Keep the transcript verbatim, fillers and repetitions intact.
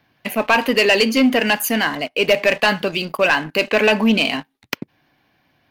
e fa parte della legge internazionale ed è pertanto vincolante per la Guinea.